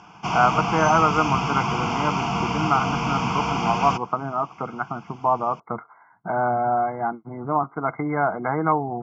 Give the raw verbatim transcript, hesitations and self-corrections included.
آه بس هي لعبة زي ما قلت لك كده ان هي بتدلنا ان احنا نتواصل مع بعض وطالعين اكتر، ان احنا نشوف بعض اكتر. آه يعني زي ما قلت لك هي اللي هي لو